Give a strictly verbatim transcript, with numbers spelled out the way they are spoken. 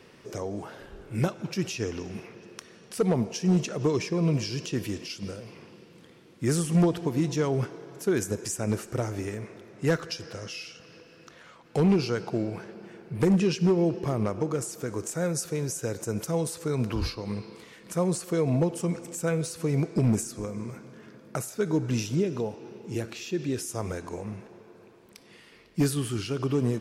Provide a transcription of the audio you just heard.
Pytał: Nauczycielu, co mam czynić, aby osiągnąć życie wieczne? Jezus mu odpowiedział: co jest napisane w prawie? Jak czytasz? On rzekł: będziesz miłował Pana, Boga swego, całym swoim sercem, całą swoją duszą, całą swoją mocą i całym swoim umysłem, a swego bliźniego jak siebie samego. Jezus rzekł do niego: